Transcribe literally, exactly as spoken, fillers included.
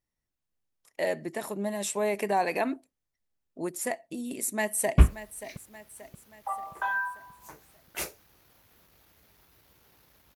آه، بتاخد منها شوية كده على جنب وتسقي. اسمها تسقي اسمها تسقي اسمها تسقي اسمها تسقي اسمها تسقي